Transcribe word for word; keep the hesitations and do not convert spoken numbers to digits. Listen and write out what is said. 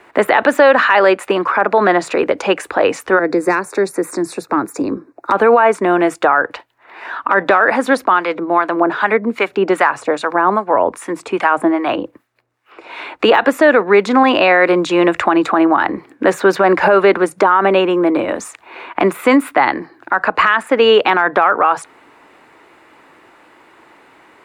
This episode highlights the incredible ministry that takes place through our Disaster Assistance Response Team, otherwise known as DART. Our DART has responded to more than one hundred fifty disasters around the world since two thousand eight. The episode originally aired in June of twenty twenty-one. This was when COVID was dominating the news. And since then, our capacity and our DART roster